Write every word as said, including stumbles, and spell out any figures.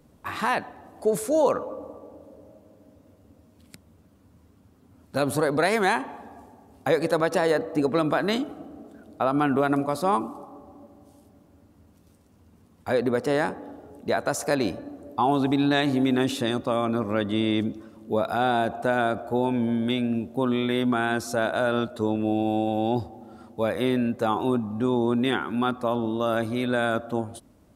Ahad, kufur. Dalam surah Ibrahim ya. Ayo kita baca ayat tiga puluh empat nih. Halaman dua enam nol. Ayo dibaca ya. Di atas sekali. A'udzubillahi minasyaitonirrajim. Wa atakum min kulli ma sa'altumuh wa in ta'uddu ni'matallahi la tuhsuha.